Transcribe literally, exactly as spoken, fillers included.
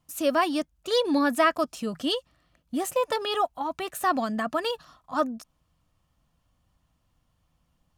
सेवा यति मजाको थियो कि यसले त मेरो अपेक्षाभन्दा पनि अझ